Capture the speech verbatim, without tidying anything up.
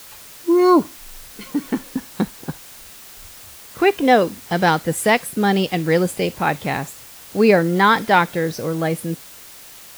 Woo! Quick note about the Sex, Money, and Real Estate podcast. We are not doctors or licensed